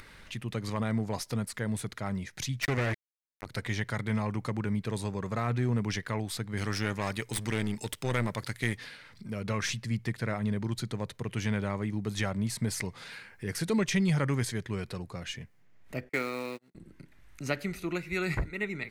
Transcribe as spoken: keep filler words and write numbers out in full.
či tu takzvanému vlasteneckému setkání v Příčovech, pak taky, že kardinál Duka bude mít rozhovor v rádiu, nebo že Kalousek vyhrožuje vládě ozbrojeným odporem a pak taky další tweety, které ani nebudu citovat, protože nedávají vůbec žádný smysl. Jak si to mlčení Hradu vysvětlujete, Lukáši? Tak uh, zatím v tuhle chvíli my nevíme,